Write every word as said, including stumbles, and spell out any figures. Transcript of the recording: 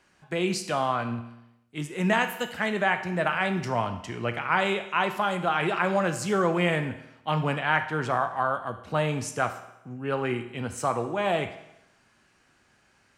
based on is, and that's the kind of acting that I'm drawn to. Like I, I find I, I want to zero in on when actors are, are, are playing stuff really in a subtle way.